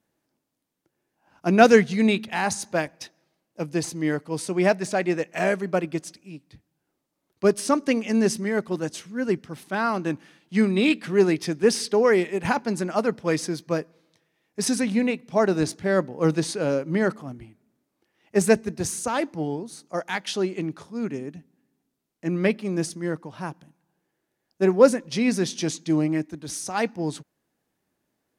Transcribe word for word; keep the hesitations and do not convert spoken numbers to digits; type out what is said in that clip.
Another unique aspect of this miracle, so we have this idea that everybody gets to eat. But something in this miracle that's really profound and unique, really, to this story. It happens in other places, but this is a unique part of this parable, or this uh, miracle, I mean, is that the disciples are actually included in making this miracle happen. That it wasn't Jesus just doing it, the disciples.